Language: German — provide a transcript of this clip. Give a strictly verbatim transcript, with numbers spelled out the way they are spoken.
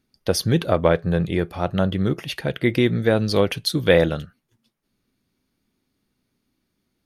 dass mitarbeitenden Ehepartnern die Möglichkeit gegeben werden sollte, zu wählen.